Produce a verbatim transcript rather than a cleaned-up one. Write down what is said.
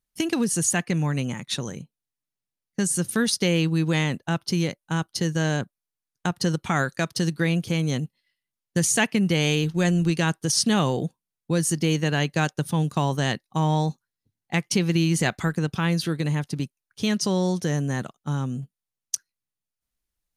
I think it was the second morning, actually, because the first day we went up to up to the up to the park, up to the Grand Canyon. The second day, when we got the snow, was the day that I got the phone call that all activities at Park of the Pines were going to have to be canceled, and that um,